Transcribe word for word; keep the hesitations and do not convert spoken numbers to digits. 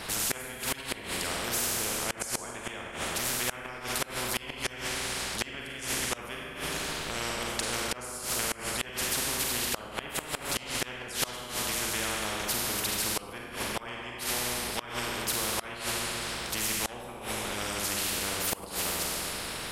Das werden wir durchgängig, ja, das ist als so eine Wehr. Diese Wehrlage können nur wenige Lebewesen überwinden und das wird zukünftig dann einfacher. Die werden es schaffen, diese Wehrlage zukünftig zu überwinden und neue Lebensräume zu erreichen, die sie brauchen, um sich fortzupflanzen.